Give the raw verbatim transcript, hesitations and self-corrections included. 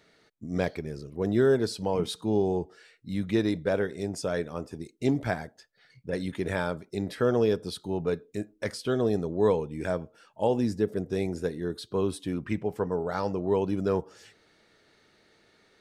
mechanisms. When you're at a smaller school, you get a better insight onto the impact that you can have internally at the school, but externally in the world. You have all these different things that you're exposed to, people from around the world, even though